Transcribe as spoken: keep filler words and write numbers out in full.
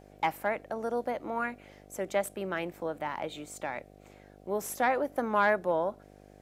effort a little bit more, so just be mindful of that as you start. We'll start with the marble